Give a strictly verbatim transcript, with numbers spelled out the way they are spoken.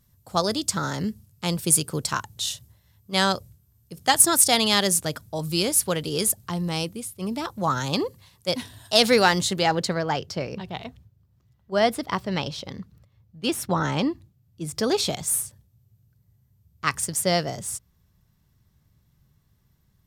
quality time, and physical touch. Now, if that's not standing out as like obvious what it is, I made this thing about wine that everyone should be able to relate to. Okay. Words of affirmation. This wine is delicious. Acts of service.